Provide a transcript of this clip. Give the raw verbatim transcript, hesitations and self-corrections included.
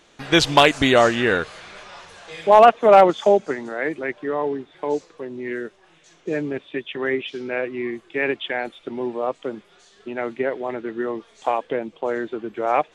this might be our year. Well, that's what I was hoping, right? Like you always hope when you're in this situation that you get a chance to move up and, you know, get one of the real top-end players of the draft.